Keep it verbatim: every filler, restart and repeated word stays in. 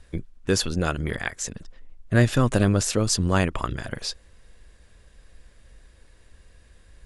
this was not a mere accident, and I felt that I must throw some light upon matters.